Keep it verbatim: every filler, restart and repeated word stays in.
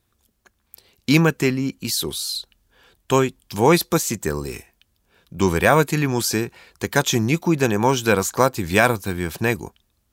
Имате ли Исус? Той твой спасител ли е? Доверявате ли му се, така че никой да не може да разклати вярата ви в него?